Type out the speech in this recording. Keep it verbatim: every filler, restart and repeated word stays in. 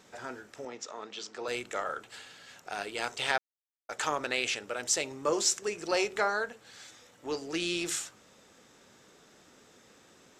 five hundred points on just Glade Guard. Uh, you have to have a combination, but I'm saying mostly Glade Guard will leave